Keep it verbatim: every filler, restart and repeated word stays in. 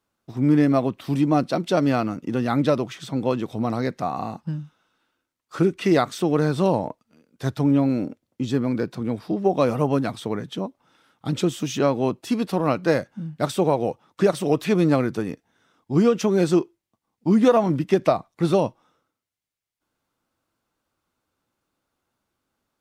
국민의힘하고 둘이만 짬짬이하는 이런 양자독식 선거 이제 그만하겠다. 음. 그렇게 약속을 해서 대통령 이재명 대통령 후보가 여러 번 약속을 했죠. 안철수 씨하고 티비 토론할 때 음. 약속하고 그 약속 어떻게 믿냐 그랬더니 의원총회에서 의결하면 믿겠다. 그래서